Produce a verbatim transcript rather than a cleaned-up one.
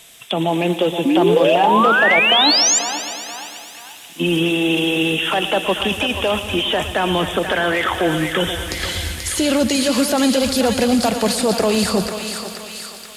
Estos momentos están volando para acá y falta poquitito y ya estamos otra vez juntos. Sí, Ruti, yo justamente le quiero preguntar por su otro hijo.